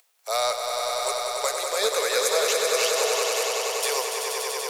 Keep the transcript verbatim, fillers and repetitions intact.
А вот помимо этого я знаю, что даже